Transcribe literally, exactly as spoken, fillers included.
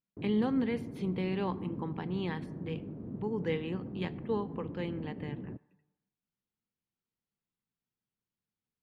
En Londres se integró en compañías de vaudeville y actuó por toda Inglaterra.